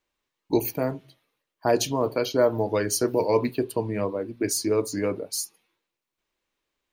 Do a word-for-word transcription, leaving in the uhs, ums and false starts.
گفتند حجم آتش در مقایسه با آبی که تو میآوری بسیار زیاد است.